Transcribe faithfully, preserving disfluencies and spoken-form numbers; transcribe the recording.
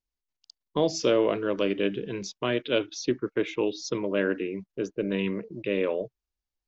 Also unrelated, in spite of superficial similarity, is the name Gale.